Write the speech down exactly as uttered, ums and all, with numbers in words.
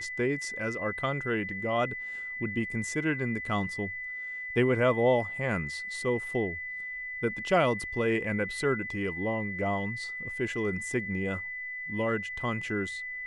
states as are contrary to God would be considered in the council, they would have all hands so full that the child's play and absurdity of long gowns, official insignia, large tonsures,